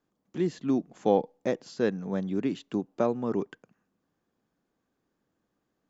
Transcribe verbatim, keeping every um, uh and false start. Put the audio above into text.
please look for Edson when you reach to Palmer Road